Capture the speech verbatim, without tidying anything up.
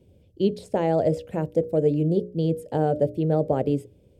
Each style is crafted for the unique needs of the female bodies